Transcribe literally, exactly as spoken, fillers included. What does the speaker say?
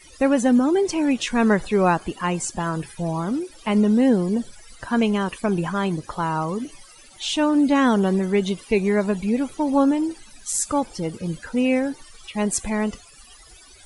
There was a momentary tremor throughout the ice-bound form, and the moon, coming out from behind the cloud, shone down on the rigid figure of a beautiful woman, sculpted in clear, transparent